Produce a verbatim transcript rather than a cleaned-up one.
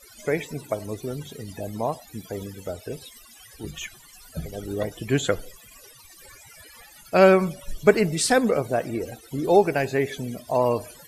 demonstrations by Muslims in Denmark complaining about this, which I have every right to do so. Um, but in December of that year, the Organization of